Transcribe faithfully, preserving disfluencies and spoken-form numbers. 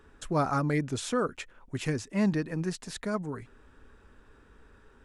That's why I made the search, which has ended in this discovery.